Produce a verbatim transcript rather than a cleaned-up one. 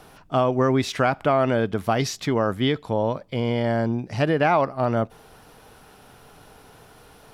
uh, where we strapped on a device to our vehicle and headed out on a